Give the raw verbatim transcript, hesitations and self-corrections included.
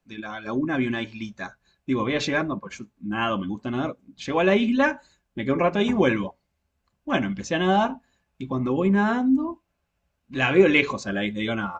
de la laguna había una islita. Digo, voy llegando, pues yo nado, me gusta nadar. Llego a la isla, me quedo un rato ahí y vuelvo. Bueno, empecé a nadar y cuando voy nadando, la veo lejos a la isla. Digo, nada,